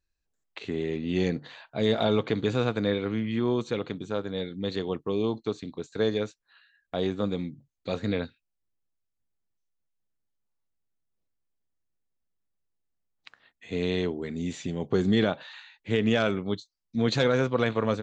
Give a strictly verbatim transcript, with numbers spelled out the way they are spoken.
Qué bien. Ahí, a lo que empiezas a tener reviews, a lo que empiezas a tener, me llegó el producto, cinco estrellas, ahí es donde vas generando. Eh, buenísimo. Pues mira, genial. Much- muchas gracias por la información.